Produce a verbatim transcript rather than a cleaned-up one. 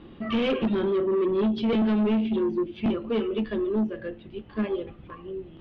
Te impamyabumenyi y'ikirenga muri filozofi yakuye muri Kaminuza Gatolika ya Rufayini.